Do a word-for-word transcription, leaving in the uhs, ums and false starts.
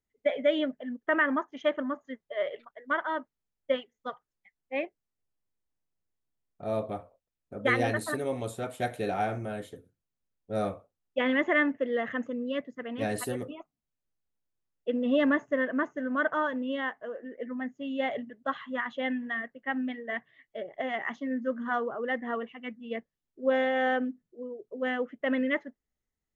زي زي المجتمع المصري شايف المصري المرأة زي بالظبط، يعني فاهم؟ اه فاهم. طب يعني يعني مثلا السينما المصرية بشكل العام ماشي. اه يعني مثلا في الخمسينيات والسبعينات يعني والحاجات السينما. دي، ان هي مثل مثل المرأة ان هي الرومانسية اللي بتضحي عشان تكمل، آه، آه، عشان زوجها واولادها والحاجات ديت. و... و... وفي الثمانينات